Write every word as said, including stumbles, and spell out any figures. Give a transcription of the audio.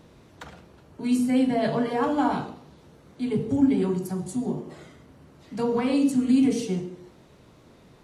We say that ole ala i le pule o le tautua. The way to leadership